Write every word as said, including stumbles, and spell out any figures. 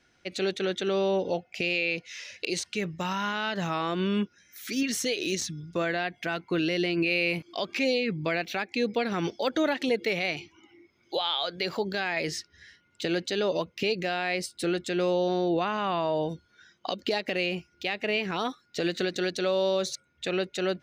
चलो चलो चलो ओके। इसके बाद हम फिर से इस बड़ा ट्रक को ले लेंगे। ओके, बड़ा ट्रक के ऊपर हम ऑटो रख लेते हैं। वाह देखो गाइस, चलो चलो ओके गाइस, चलो चलो। वाह अब क्या करें क्या करें हाँ चलो चलो चलो चलो चलो चलो